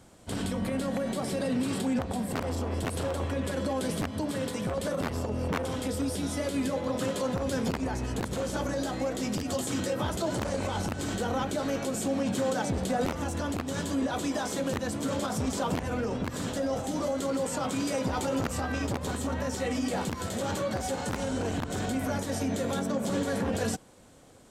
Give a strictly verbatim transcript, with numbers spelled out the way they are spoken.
Yo que no vuelvo a ser el mismo y lo confieso. Espero que el perdón esté en tu mente y yo te rezo. Pero que soy sincero y lo prometo, no me miras. Después abres la puerta y digo, si te vas no vuelvas. La rabia me consume y lloras. Te alejas caminando y la vida se me desploma sin saberlo. Te lo juro, no lo sabía y a ver los amigos con suerte sería cuatro de septiembre. Mi frase, si te vas no vuelves, me persigue.